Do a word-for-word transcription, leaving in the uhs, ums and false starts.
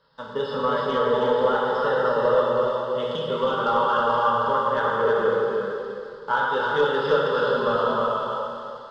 This one right here, we'll hold flat and center on low, and keep it running all night long, working out really good. I just feel this up with some uh,